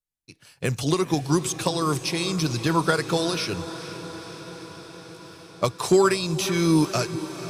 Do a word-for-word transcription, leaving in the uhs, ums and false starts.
and political groups' color of change in the Democratic coalition. According to uh,